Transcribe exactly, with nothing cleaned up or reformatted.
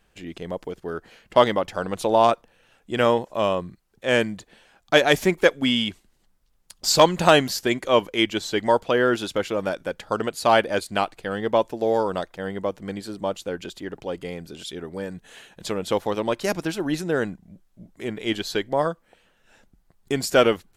you came up with. We're talking about tournaments a lot, you know, um, and I, I think that we sometimes think of Age of Sigmar players, especially on that, that tournament side, as not caring about the lore or not caring about the minis as much. They're just here to play games. They're just here to win, and so on and so forth. I'm like, yeah, but there's a reason they're in in Age of Sigmar instead of